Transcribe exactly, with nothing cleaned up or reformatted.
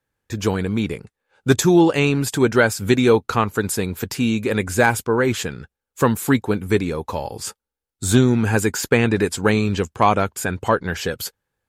to join a meeting. The tool aims to address video conferencing fatigue and exasperation from frequent video calls. Zoom has expanded its range of products and partnerships,